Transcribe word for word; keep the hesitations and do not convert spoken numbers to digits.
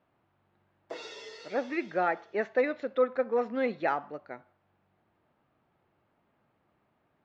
Раздвигать, и остается только глазное яблоко.